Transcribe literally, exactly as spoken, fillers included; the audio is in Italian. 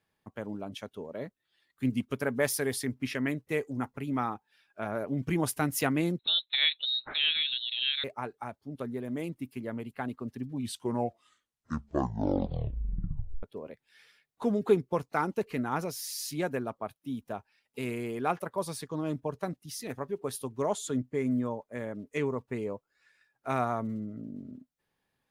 per un lanciatore, quindi potrebbe essere semplicemente una prima, uh, un primo stanziamento a, a, appunto agli elementi che gli americani contribuiscono e pagano. Comunque è importante che NASA sia della partita, e l'altra cosa secondo me importantissima è proprio questo grosso impegno eh, europeo. Um,